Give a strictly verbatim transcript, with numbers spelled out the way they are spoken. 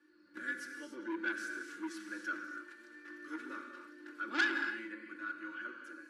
It's probably best if we split up. Good luck. I wouldn't have made it without your help today.